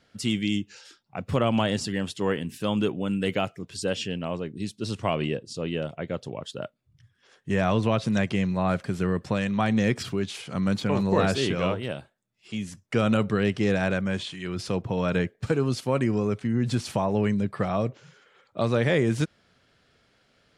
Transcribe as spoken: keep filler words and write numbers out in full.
T V. I put on my Instagram story and filmed it when they got the possession. I was like, He's, this is probably it. So, yeah, I got to watch that. Yeah, I was watching that game live because they were playing my Knicks, which I mentioned oh, on the course, last there you show. Go. Yeah. He's gonna break it at M S G. It was so poetic. But it was funny, Will, if you were just following the crowd. I was like, hey, is this